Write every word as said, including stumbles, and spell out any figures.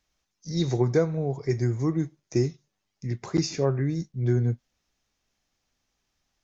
Ivre d'amour et de volupté, il prit sur lui de ne